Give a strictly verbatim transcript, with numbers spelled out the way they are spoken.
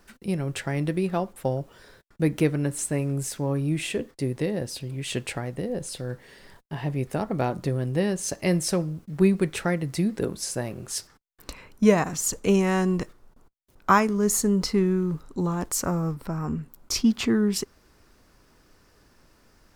you know, trying to be helpful, but giving us things, well, you should do this, or you should try this, or have you thought about doing this? And so we would try to do those things. Yes. And I listen to lots of um, teachers